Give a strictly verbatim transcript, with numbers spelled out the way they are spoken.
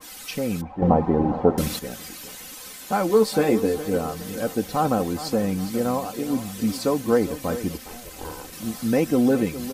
changed in my daily circumstances. I will say that um, at the time I was saying, you know, it would be so great if I could make a living